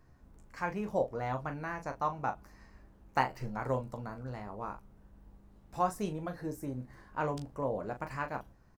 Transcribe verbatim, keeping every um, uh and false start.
ครั้งที่หกแล้วมันน่าจะต้องแบบแตะถึงอารมณ์ตรงนั้นแล้วอะเพราะซีนนี้มันคือซีนอารมณ์โกรธและปะทะกับ